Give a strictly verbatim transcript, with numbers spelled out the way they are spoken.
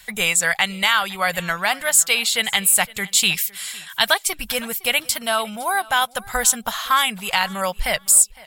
Stargazer, and now you are the Narendra Station and Sector Chief. I'd like to begin with getting to know more about the person behind the Admiral Pips.